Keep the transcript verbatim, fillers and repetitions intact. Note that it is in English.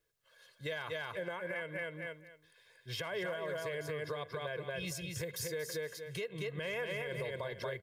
Yeah, yeah, and I, and, and, and, and Jair Alexander dropped that, that easy pick six, six getting, getting manhandled by Drake